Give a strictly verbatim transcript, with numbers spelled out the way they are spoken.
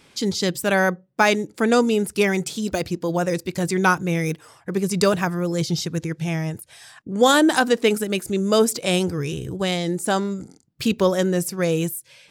relationships that are by for no means guaranteed by people, whether it's because you're not married or because you don't have a relationship with your parents. One of the things that makes me most angry when some people in this race